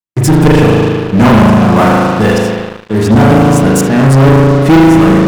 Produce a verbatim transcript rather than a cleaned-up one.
It's official. No one can lie like this. There's nothing else that sounds like, feels like,